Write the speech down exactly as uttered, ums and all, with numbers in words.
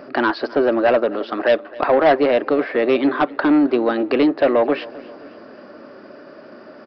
ganacsatada magaalada Dhuusamareeb waxa uu raadiyaha erga u sheegay in habkan diiwaangelinta loogu